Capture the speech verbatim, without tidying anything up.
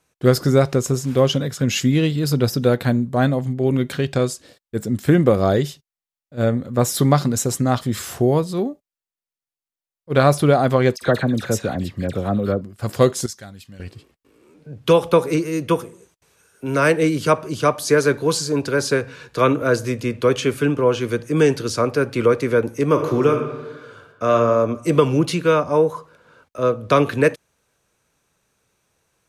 Du hast gesagt, dass das in Deutschland extrem schwierig ist und dass du da kein Bein auf den Boden gekriegt hast, jetzt im Filmbereich, ähm, was zu machen. Ist das nach wie vor so? Oder hast du da einfach jetzt gar kein Interesse eigentlich mehr dran oder verfolgst es gar nicht mehr richtig? Doch, doch, ich, doch. Nein, ich habe ich hab sehr, sehr großes Interesse dran. Also die, die deutsche Filmbranche wird immer interessanter, die Leute werden immer cooler, ähm, immer mutiger auch, äh, dank Netflix.